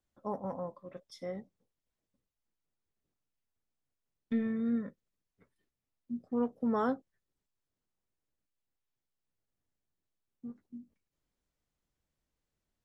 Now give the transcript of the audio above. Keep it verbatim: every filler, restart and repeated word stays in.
어, 어, 어, 그렇지. 음, 그렇구만.